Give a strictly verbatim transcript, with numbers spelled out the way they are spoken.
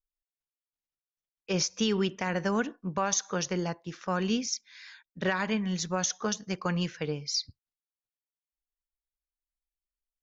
Estiu i tardor boscos de latifolis, rar en els boscos de coníferes.